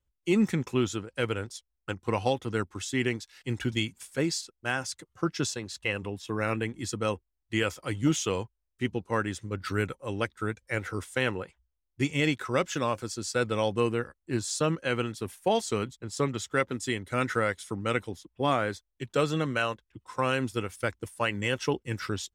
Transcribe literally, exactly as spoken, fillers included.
inconclusive evidence and put a halt to their proceedings into the face mask purchasing scandal surrounding Isabel Díaz Ayuso, People Party's Madrid electorate, and her family. The Anti-Corruption Office has said that although there is some evidence of falsehoods and some discrepancy in contracts for medical supplies, it doesn't amount to crimes that affect the financial interests